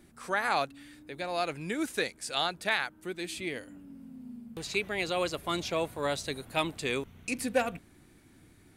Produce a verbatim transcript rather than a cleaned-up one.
crowd. They've got a lot of new things on tap for this year. Sebring is always a fun show for us to come to. It's about